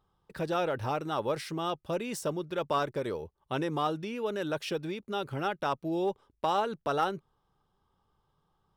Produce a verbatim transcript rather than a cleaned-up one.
એક હજાર અઢારના વર્ષમાં, ફરી સમુદ્ર પાર કર્યો, અને માલદીવ અને લક્ષદ્વીપના ઘણા ટાપુઓ પાલ પલાંત